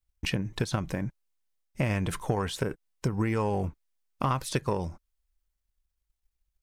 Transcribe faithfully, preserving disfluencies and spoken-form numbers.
attention to something. And of course, that the real obstacle